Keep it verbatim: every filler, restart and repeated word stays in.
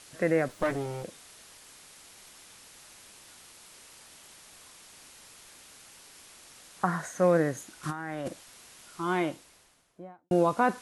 手でやっぱりあ、そうです。はい。はい。いや、もう分かっ